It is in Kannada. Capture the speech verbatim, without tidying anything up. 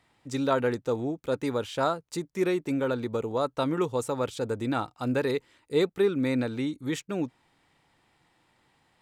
ಜಿಲ್ಲಾಡಳಿತವು ಪ್ರತಿ ವರ್ಷ ಚಿತ್ತಿರೈ ತಿಂಗಳಲ್ಲಿ ಬರುವ ತಮಿಳು ಹೊಸ ವರ್ಷದ ದಿನ ಅಂದರೆ ಏಪ್ರಿಲ್ ಮೇನಲ್ಲಿ ವಿಷ್ಣು